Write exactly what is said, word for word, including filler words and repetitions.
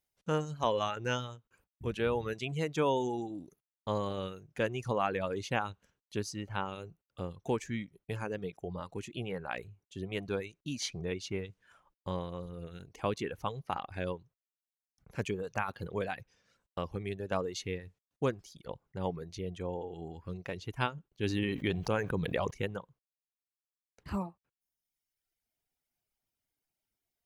嗯，好啦，那我觉得我们今天就呃跟 Nicola 聊一下，就是他呃过去，因为他在美国嘛，过去一年来就是面对疫情的一些呃调解的方法，还有他觉得大家可能未来呃会面对到的一些问题哦。那我们今天就很感谢他，就是远端跟我们聊天哦。好。